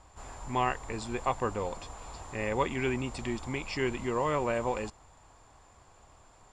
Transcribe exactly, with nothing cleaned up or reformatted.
mark is the upper dot. Uh, what you really need to do is to make sure that your oil level is